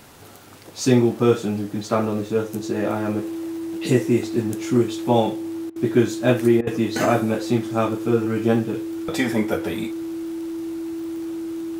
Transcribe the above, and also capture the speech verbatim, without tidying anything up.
single person who can stand on this earth and say I am an atheist in the truest form, because every atheist that I've met seems to have a further agenda. Do you think that the